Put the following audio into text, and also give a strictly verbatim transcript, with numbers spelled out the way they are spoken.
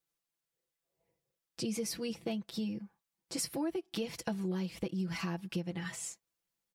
Jesus, we thank you just for the gift of life that you have given us.